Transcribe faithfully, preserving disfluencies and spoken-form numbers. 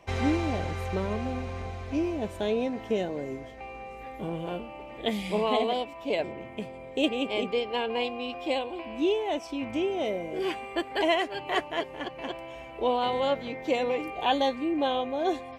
Yes, Mama. Yes, I am Kelly. Uh-huh. Well, I love Kelly. And didn't I name you Kelly? Yes, you did. Well, I love you, Kelly. I love you, Mama.